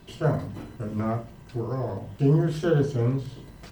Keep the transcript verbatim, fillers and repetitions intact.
some, but not for all. Senior citizens